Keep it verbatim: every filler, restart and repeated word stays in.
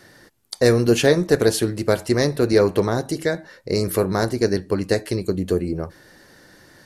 È un docente presso il Dipartimento di Automatica e Informatica del Politecnico di Torino.